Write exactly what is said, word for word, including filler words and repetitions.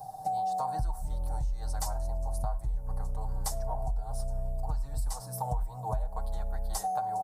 Seguinte, talvez eu fique uns dias agora sem postar vídeo, porque eu tô no meio de uma mudança. Inclusive, se vocês estão ouvindo o eco aqui, é porque tá meio